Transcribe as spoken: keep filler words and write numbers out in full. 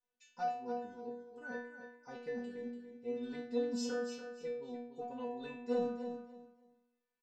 and it will go, great, I can do a LinkedIn search. It will open up LinkedIn.